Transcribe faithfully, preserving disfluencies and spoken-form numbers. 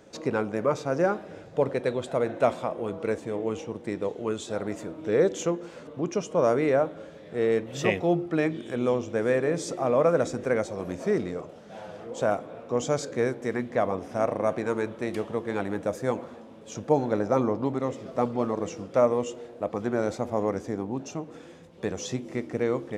Es que en el de más allá, porque tengo esta ventaja o en precio, o en surtido, o en servicio. De hecho, muchos todavía eh, sí. no cumplen los deberes a la hora de las entregas a domicilio. O sea, cosas que tienen que avanzar rápidamente. Yo creo que en alimentación, supongo que les dan los números, dan buenos resultados, la pandemia les ha favorecido mucho, pero sí que creo que